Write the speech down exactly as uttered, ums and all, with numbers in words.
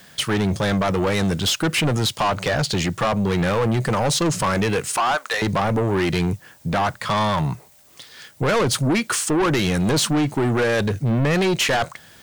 This reading plan, by the way, in the description of this podcast, as you probably know, and you can also find it at five day bible reading dot com. Well, it's week forty, and this week we read many chapters